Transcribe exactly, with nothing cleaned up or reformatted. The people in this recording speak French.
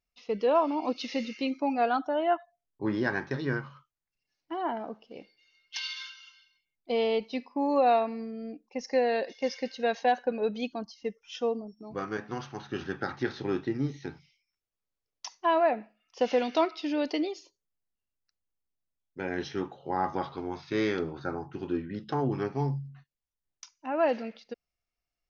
Tu fais dehors, non? Ou tu fais du ping-pong à l'intérieur? Oui, à l'intérieur. Ah, ok. Et du coup, euh, qu'est-ce que qu'est-ce que tu vas faire comme hobby quand il fait plus chaud maintenant? Bah maintenant, je pense que je vais partir sur le tennis. Ah ouais, ça fait longtemps que tu joues au tennis? Ben, je crois avoir commencé euh, aux alentours de huit ans ou neuf ans. Ah ouais, donc tu